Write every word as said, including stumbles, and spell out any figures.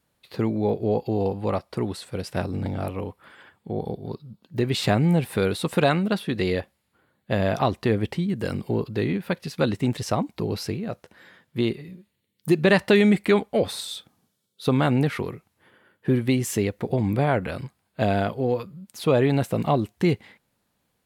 tro och, och, och våra trosföreställningar och, och, och det vi känner för, så förändras ju det eh, alltid över tiden. Och det är ju faktiskt väldigt intressant då att se att vi, det berättar ju mycket om oss som människor, hur vi ser på omvärlden. Eh, och så är det ju nästan alltid